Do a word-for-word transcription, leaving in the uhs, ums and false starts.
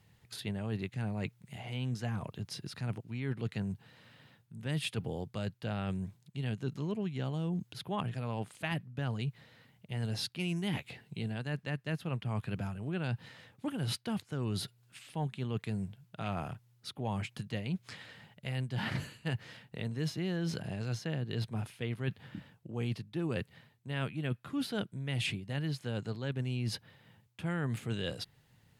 You know, it, it kind of like hangs out. It's it's kind of a weird looking vegetable, but um, you know, the, the little yellow squash got a little fat belly and then a skinny neck. You know, that that that's what I'm talking about. And we're gonna we're gonna stuff those funky looking uh, squash today. And uh, and this is, as I said, is my favorite way to do it. Now, you know, kusa meshi, that is the, the Lebanese term for this.